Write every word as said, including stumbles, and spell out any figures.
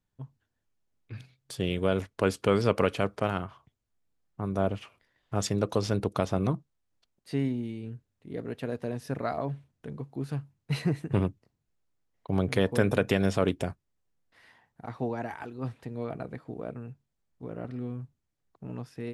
Sí, igual, pues puedes aprovechar para andar haciendo cosas en tu casa, ¿no? Sí, y aprovechar de estar encerrado. Tengo excusa. Ujú. ¿Cómo en A qué te jugar, entretienes ahorita? a jugar a algo. Tengo ganas de jugar, jugar algo, como no sé.